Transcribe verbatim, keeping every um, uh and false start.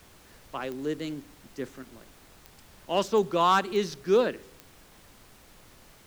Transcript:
by living differently. Also, God is good.